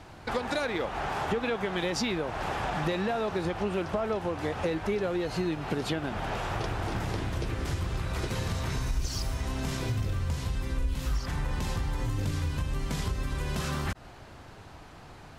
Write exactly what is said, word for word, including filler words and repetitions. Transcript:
Al contrario. Yo creo que merecido. Del lado que se puso el palo porque el tiro había sido impresionante.